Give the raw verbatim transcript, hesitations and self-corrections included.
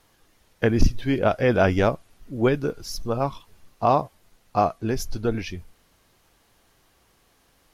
Elle est située à El Haya, Oued Smar, à à l'est d'Alger.